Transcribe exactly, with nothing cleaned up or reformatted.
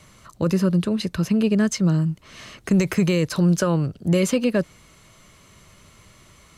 어디서든 조금씩 더 생기긴 하지만 근데 그게 점점 내 세계가